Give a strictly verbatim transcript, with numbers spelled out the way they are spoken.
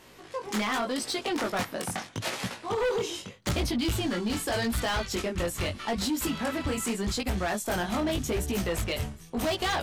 Now there's chicken for breakfast. Introducing the new Southern Style Chicken Biscuit, a juicy, perfectly seasoned chicken breast on a homemade tasting biscuit. Wake up!